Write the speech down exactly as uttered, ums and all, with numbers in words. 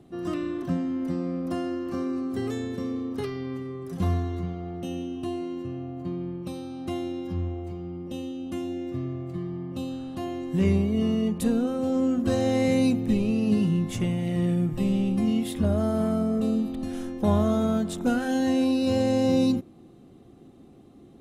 Little baby cherished, loved, watched by